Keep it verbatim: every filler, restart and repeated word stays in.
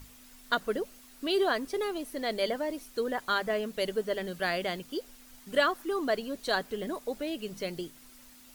అప్పుడు, మీరు అంచనా వేసిన నెలవారీ స్థూల ఆదాయం పెరుగుదలను వ్రాయడానికి గ్రాఫ్లు మరియు చార్టులను ఉపయోగించండి.